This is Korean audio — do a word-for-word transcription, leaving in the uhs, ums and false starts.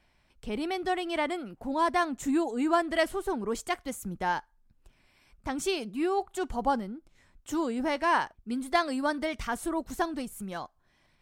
게리맨더링이라는 공화당 주요 의원들의 소송으로 시작됐습니다. 당시 뉴욕주 법원은 주의회가 민주당 의원들 다수로 구성돼 있으며